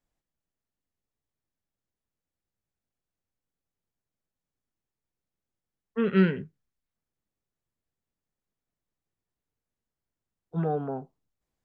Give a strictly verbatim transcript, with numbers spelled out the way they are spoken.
응, 응. 어머, 어머.